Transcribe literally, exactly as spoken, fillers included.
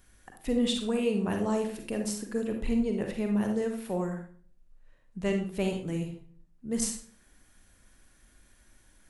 finished weighing my life against the good opinion of him I live for. Then faintly, Miss